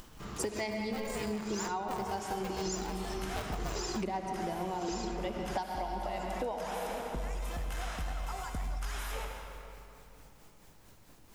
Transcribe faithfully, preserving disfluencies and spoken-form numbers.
Você termina assim no final, a sensação de gratidão ali por aquilo que tá pronto, é muito bom.